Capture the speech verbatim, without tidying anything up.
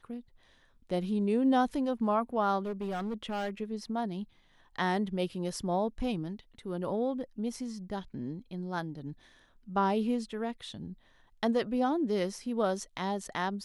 that he knew nothing of Mark Wilder beyond the charge of his money, and making a small payment to an old Missus Dutton in London by his direction, and that beyond this he was as absolutely